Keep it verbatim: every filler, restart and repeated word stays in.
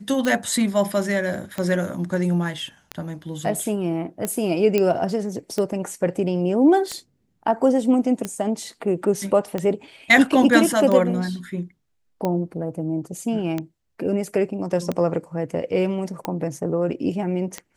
tudo é possível fazer, fazer um bocadinho mais também pelos outros. Assim é, assim é. Eu digo, às vezes a pessoa tem que se partir em mil, mas há coisas muito interessantes que, que se Sim. pode fazer É e, que- e creio que cada recompensador, não é? No vez fim. completamente assim é. Eu nem sequer que encontraste a palavra correta. É muito recompensador e realmente